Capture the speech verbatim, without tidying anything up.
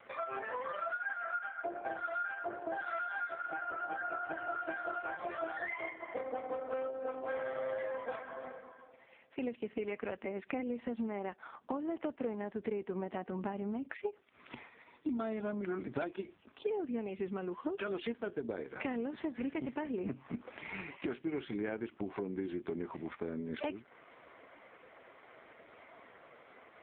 Φίλες και φίλοι ακροατές, καλή σας μέρα. Όλα τα πρωινά του Τρίτου μετά τον Πάρη Μέξη. Η Μάιρα Μιλολιδάκη και ο Διονύσης Μαλούχος. Καλώς ήρθατε, Μάιρα. Καλώς σας βρήκα και πάλι. Και ο Σπύρος Ηλιάδης που φροντίζει τον ήχο που φτάνει. Ε...